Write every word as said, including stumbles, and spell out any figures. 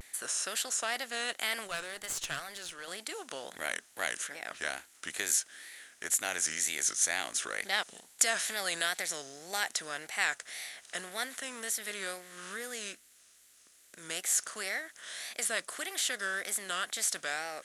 the social side of it and whether this challenge is really doable. Right, right. Yeah. yeah, because it's not as easy as it sounds, right? No, definitely not. There's a lot to unpack. And one thing this video really makes clear is that quitting sugar is not just about